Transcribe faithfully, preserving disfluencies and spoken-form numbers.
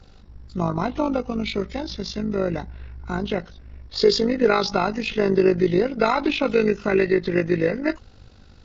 Normal tonda konuşurken sesim böyle. Ancak sesimi biraz daha güçlendirebilir, daha dışa dönük hale getirebilir ve